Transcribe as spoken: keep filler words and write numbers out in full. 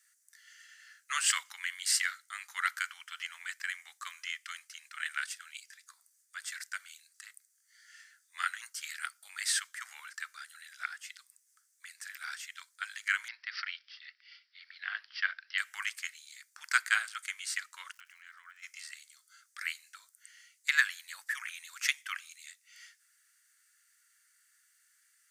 Non so come mi sia ancora accaduto di non mettere in bocca un dito intinto nell'acido nitrico, ma certamente mano intera ho messo più volte a bagno nell'acido, mentre l'acido allegramente frigge e minaccia diabolicherie. Puta caso che mi sia accorto di un errore di disegno, prendo e la linea o più linee o cento linee